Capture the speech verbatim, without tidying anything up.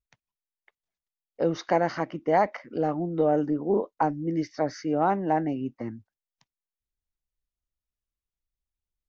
Euskara jakiteak lagundu ahal digu administrazioan lan egiten.